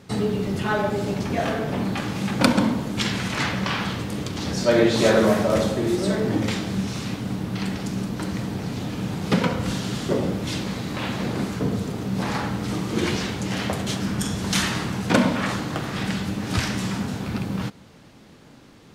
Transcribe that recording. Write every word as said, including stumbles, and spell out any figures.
Needing to tie everything together. So if I could just gather my thoughts, please. Certainly.